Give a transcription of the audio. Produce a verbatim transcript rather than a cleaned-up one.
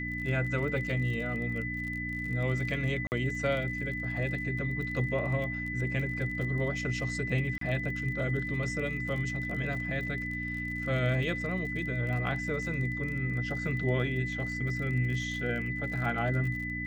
هي هتزودك يعني عمومًا، إن هو إذا كان هي كويسة تفيدك في حياتك أنت ممكن تطبّقها، إذا كانت كانت تجربة وحشة لشخص تاني في حياتك عشان أنت قابلته مثلًا، فمش هتعملها في حياتك، فهي بصراحة مفيدة، على عكس مثلًا إن يكون شخص انطوائي، شخص مثلًا مش منفتح على العالم.